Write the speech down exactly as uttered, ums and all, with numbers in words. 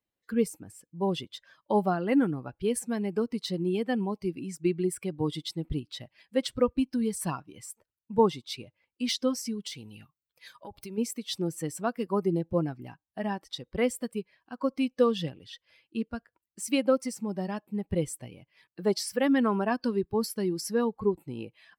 Christmas, Božić. Ova Lennonova pjesma ne dotiče ni jedan motiv iz biblijske božićne priče, već propituje savjest. Božić je i što si učinio? Optimistično se svake godine ponavlja, rat će prestati ako ti to želiš. Ipak, svjedoci smo da rat ne prestaje, već s vremenom ratovi postaju sve okrutniji,